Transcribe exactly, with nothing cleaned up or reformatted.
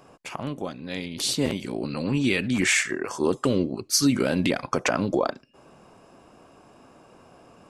场馆内现有农业历史和动物资源两个展馆。